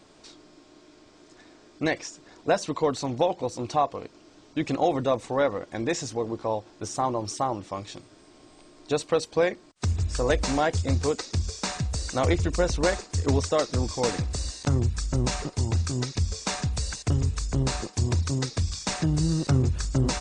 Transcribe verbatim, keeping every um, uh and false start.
Next, let's record some vocals on top of it. You can overdub forever, and this is what we call the sound on sound function. Just press play, select mic input. Now if you press rec, it will start the recording.